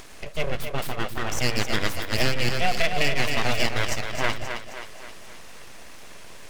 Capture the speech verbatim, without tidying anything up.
Таким способом повышения здоровья населения для укрепления здоровья наших граждан.